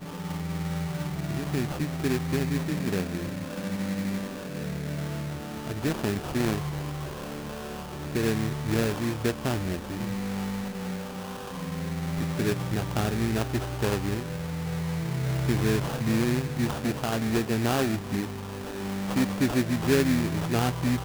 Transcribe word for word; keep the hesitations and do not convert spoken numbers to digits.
dezesseis, trezentos e três gramas. Adjacência graves detalhamento. Expresso na carne e na pesquisa. Tivesse de explicar de análise. Se tive vidzieli znati